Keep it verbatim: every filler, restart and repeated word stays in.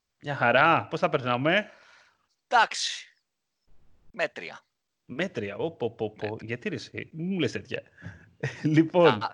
Μια χαρά. Πώς θα περνάμε? Εντάξει. Μέτρια. Μέτρια. Οπ, οπ, οπ. Γιατί ρε εσύ, μου λες τέτοια. Λοιπόν. Α,